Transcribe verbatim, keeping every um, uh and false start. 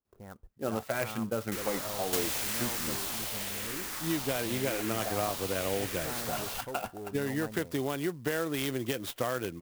camp. You know, the fashion doesn't quite always suit me. You got you got to knock it off with that old guy stuff. You're you're fifty-one. You're barely even getting started.